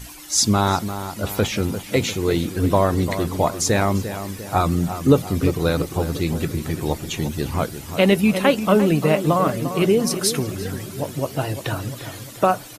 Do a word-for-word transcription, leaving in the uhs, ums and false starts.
smart, efficient, actually environmentally quite sound, um, lifting people out of poverty and giving people opportunity and hope. And if you take only that line, it is extraordinary what, what they have done. But